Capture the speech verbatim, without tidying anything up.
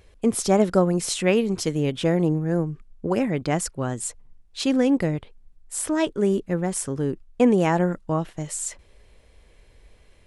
Instead of going straight into the adjourning room, where her desk was, she lingered, slightly irresolute, in the outer office.